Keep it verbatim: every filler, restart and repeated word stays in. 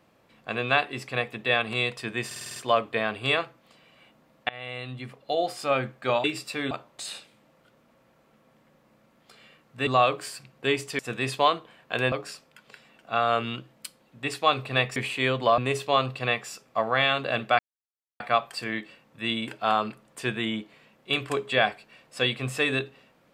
And then that is connected down here to this slug down here. And you've also got these two the lugs, these two to this one, and then lugs. Um, this one connects to shield lug, and this one connects around and back up to the um, to the input jack. So you can see that